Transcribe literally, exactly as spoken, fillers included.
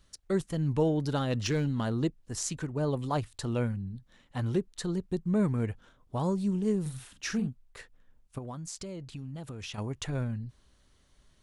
Earth and bowl did I adjourn my lip the secret well of life to learn, and lip to lip it murmured, while you live, drink, for one stead you never shall return.